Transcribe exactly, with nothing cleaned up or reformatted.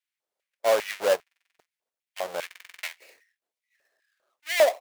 Are you ready? On that. Well,